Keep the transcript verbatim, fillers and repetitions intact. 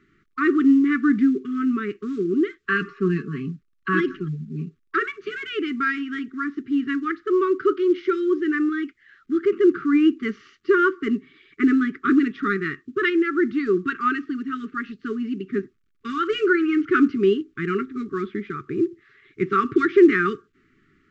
I would never do on my own. Absolutely. Absolutely. Like, I'm intimidated by, like, recipes. I watch them on cooking shows, and I'm like, look at them create this stuff, and, and I'm like, I'm going to try that. But I never do. But honestly, with HelloFresh, it's so easy because all the ingredients come to me. I don't have to go grocery shopping. It's all portioned out.